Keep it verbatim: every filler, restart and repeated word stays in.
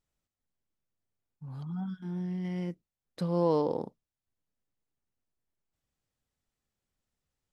わーえーっと、